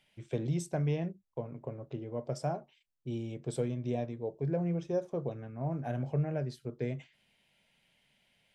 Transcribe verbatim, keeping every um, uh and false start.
y feliz también con, con lo que llegó a pasar. Y pues hoy en día digo, pues la universidad fue buena, ¿no? A lo mejor no la disfruté